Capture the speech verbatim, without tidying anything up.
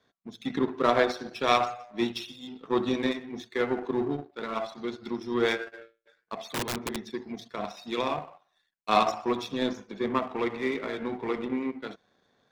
Mužský kruh Praha je součást větší rodiny mužského kruhu, která v sobě sdružuje absolventy výcviku Mužská síla a společně s dvěma kolegy a jednou kolegyní